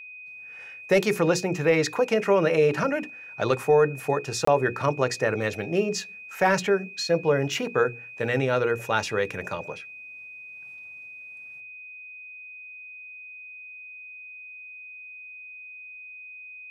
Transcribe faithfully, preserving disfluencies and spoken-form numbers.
Thank you for listening to today's quick intro on the A eight hundred. I look forward for it to solve your complex data management needs faster, simpler, and cheaper than any other FlashArray can accomplish.